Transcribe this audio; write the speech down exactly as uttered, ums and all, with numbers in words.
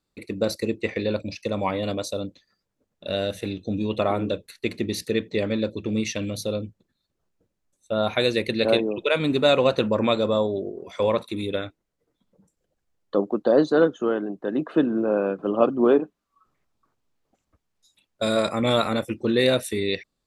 تكتب بقى سكريبت يحل لك مشكله معينه مثلا آه، في الكمبيوتر عندك، تكتب سكريبت يعمل لك اوتوميشن مثلا. فحاجه زي كده. لكن ايوه. البروجرامنج بقى لغات البرمجه بقى وحوارات كبيره. طب كنت عايز اسالك سؤال، انت ليك في ال في الهاردوير؟ آه، انا انا في الكليه في